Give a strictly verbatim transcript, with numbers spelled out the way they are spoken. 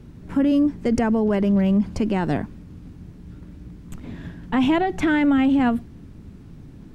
putting the double wedding ring together. Ahead of time I have